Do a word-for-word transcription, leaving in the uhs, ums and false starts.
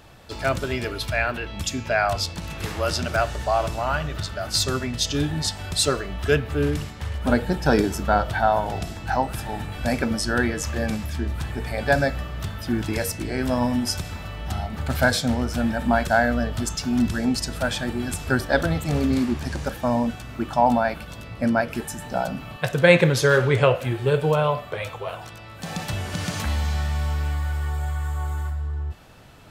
The company that was founded in two thousand. It wasn't about the bottom line, it was about serving students, serving good food. What I could tell you is about how helpful Bank of Missouri has been through the pandemic, through the S B A loans, um, the professionalism that Mike Ireland and his team brings to Fresh Ideas. If there's ever anything we need, we pick up the phone, we call Mike, and Mike gets it done. At the Bank of Missouri, we help you live well, bank well.